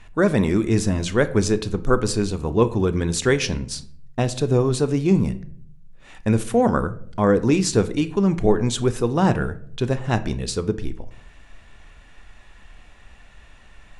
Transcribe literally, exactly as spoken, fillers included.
Revenue is as requisite to the purposes of the local administrations as to those of the Union, and the former are at least of equal importance with the latter to the happiness of the people.